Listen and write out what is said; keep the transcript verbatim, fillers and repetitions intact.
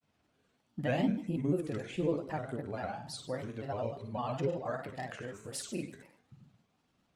Then he moved to the Hewlett-Packard Labs, where he developed module architecture for Squeak.